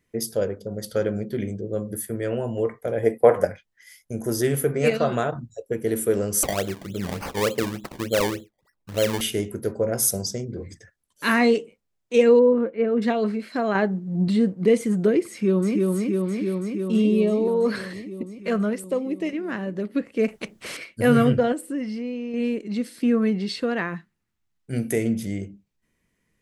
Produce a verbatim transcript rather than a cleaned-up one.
a história, que é uma história muito linda. O nome do filme é Um Amor para Recordar. Inclusive, foi bem Eu, aclamado na época que ele foi lançado e tudo mais. Eu acredito que vai, vai mexer aí com o teu coração, sem dúvida. ai, eu, eu já ouvi falar de- desses dois filmes, filmes, filmes, e eu, eu não estou muito animada, porque eu não gosto de, de filme de chorar. Entendi.